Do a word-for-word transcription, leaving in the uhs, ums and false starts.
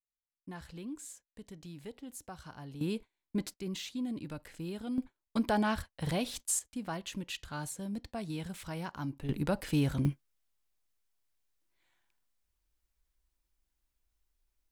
Nach links bitte die Wittelsbacher Allee mit den Schienen überqueren und danach rechts die Waldschmidtstraße mit barrierefreier Ampel überqueren.